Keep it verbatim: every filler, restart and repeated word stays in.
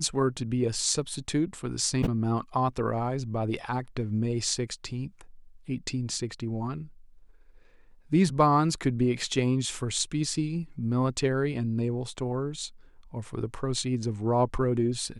were to be a substitute for the same amount authorized by the Act of May sixteenth, eighteen sixty-one. These bonds could be exchanged for specie, military and naval stores, or for the proceeds of raw produce